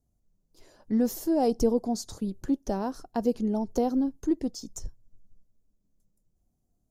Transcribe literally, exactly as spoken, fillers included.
Le feu a été reconstruit plus tard avec une lanterne plus petite.